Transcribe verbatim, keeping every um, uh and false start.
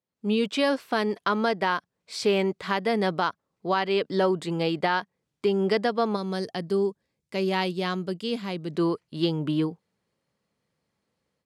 Mutual fund ꯑꯃꯗ ꯁꯦꯟ ꯊꯥꯗꯅꯕ ꯋꯥꯔꯦꯞ ꯂꯧꯗ꯭ꯔꯤꯉꯩꯗ ꯇꯤꯡꯒꯗꯕ ꯃꯃꯜ ꯑꯗꯨ ꯀꯌꯥ ꯌꯥꯝꯕꯒꯦ ꯍꯥꯏꯕꯗꯨ ꯌꯦꯡꯕꯤꯌꯨ꯫